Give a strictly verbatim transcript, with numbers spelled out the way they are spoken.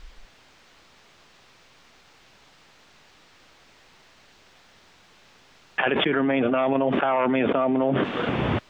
Attitude remains nominal, power remains nominal.